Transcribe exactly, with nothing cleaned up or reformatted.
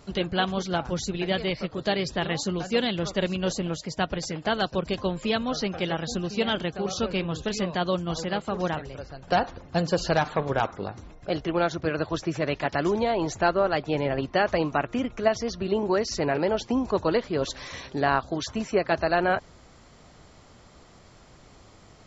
Contemplamos la posibilidad de ejecutar esta resolución en los términos en los que está presentada, porque confiamos en que la resolución al recurso que hemos presentado nos será favorable. El Tribunal Superior de Justicia de Cataluña ha instado a la Generalitat a impartir clases bilingües en al menos cinco colegios. La justicia catalana